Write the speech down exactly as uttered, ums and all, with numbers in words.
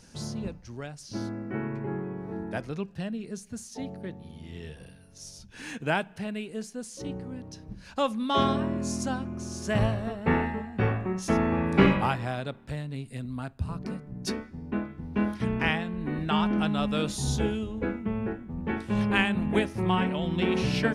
see a dress. That little penny is the secret, yes. That penny is the secret of my success. I had a penny in my pocket and not another sou, and with my only shirt